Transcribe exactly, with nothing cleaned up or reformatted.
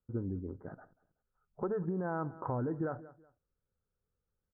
زندگی میکردن. خود دینم کالج رفت